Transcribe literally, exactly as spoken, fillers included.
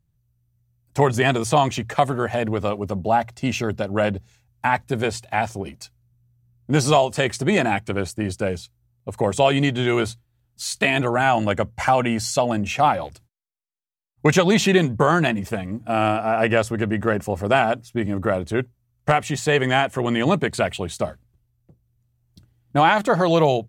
Towards the end of the song, she covered her head with a with a black T-shirt that read, "Activist Athlete." And this is all it takes to be an activist these days. Of course, all you need to do is stand around like a pouty, sullen child. Which at least she didn't burn anything. Uh, I guess we could be grateful for that, speaking of gratitude. Perhaps she's saving that for when the Olympics actually start. Now, after her little